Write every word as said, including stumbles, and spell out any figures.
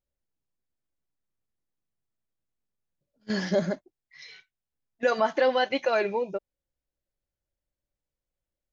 Lo más traumático del mundo.